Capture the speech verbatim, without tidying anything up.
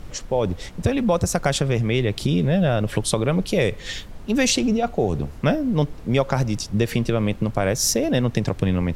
Pode. Então ele bota essa caixa vermelha aqui, né, no fluxograma, que é investigue de acordo, né? Não, miocardite definitivamente não parece ser, né? Não tem troponina